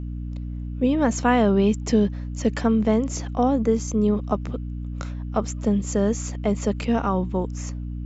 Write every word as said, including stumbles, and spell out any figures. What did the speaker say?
We must find a way to circumvent all these new op- obstacles and secure our votes.